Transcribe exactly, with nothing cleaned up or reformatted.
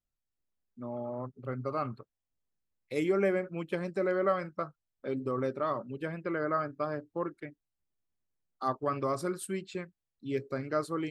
no renta tanto. Ellos le ven, mucha gente le ve la ventaja, el doble de trabajo, mucha gente le ve la ventaja es porque a cuando hace el switch y está en gasolina,